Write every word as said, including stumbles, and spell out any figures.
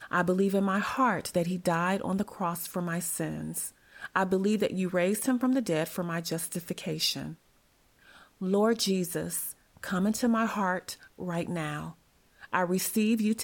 I believe in my heart that he died on the cross for my sins. I believe that you raised him from the dead for my justification. Lord Jesus, come into my heart right now. I receive you